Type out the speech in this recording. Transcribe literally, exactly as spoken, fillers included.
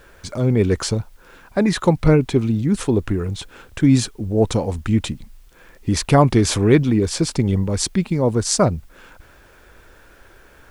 his own elixir and his comparatively youthful appearance to his water of beauty, his countess readily assisting him by speaking of a son